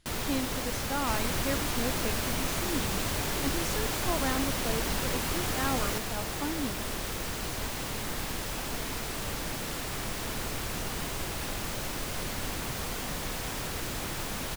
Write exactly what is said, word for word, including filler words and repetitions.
came to the sky, there was no pig to be seen, and he searched all round the place for a good hour without finding it.